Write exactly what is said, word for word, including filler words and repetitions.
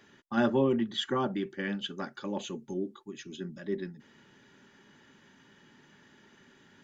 I have already described the appearance of that colossal bulk which was embedded in the